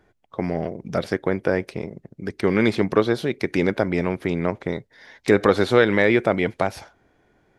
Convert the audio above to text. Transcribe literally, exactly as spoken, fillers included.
como darse cuenta de que, de que uno inició un proceso y que tiene también un fin, ¿no? Que, que el proceso del medio también pasa.